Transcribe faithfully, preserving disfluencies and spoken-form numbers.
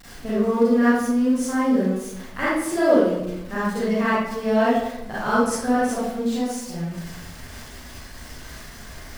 They rode in absolute silence, and slowly, after they had cleared the outskirts of Winchester,